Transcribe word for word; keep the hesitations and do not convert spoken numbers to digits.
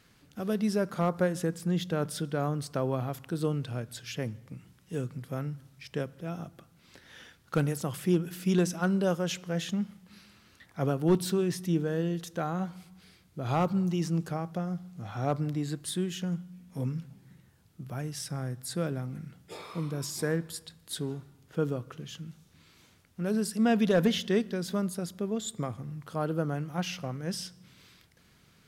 Aber dieser Körper ist jetzt nicht dazu da, uns dauerhaft Gesundheit zu schenken. Irgendwann stirbt er ab. Wir können jetzt noch viel, vieles andere sprechen, aber wozu ist die Welt da? Wir haben diesen Körper, wir haben diese Psyche, um Weisheit zu erlangen, um das Selbst zu verwirklichen. Und das ist immer wieder wichtig, dass wir uns das bewusst machen. Gerade wenn man im Ashram ist,